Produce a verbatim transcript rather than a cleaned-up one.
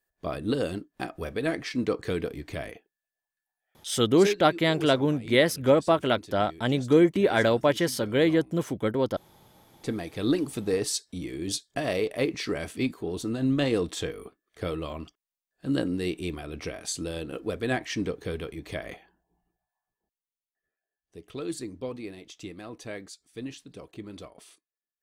by learn at web in action dot co dot u k. सदोश टांक्यांक लागून gas गळपाक लागता आनी गळटी आडावपाचे सगळे यत्न फुकट वतात. To make a link for this, use a href equals and then mail to colon and then the email address learn at web in action dot co dot u k. The closing body and H T M L tags finish the document off.